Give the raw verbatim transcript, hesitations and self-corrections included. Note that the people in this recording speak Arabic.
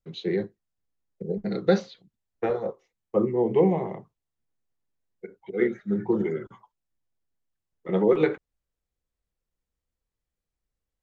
نفسية. آه، بس ف- فالموضوع كويس من كله يعني. أنا بقول لك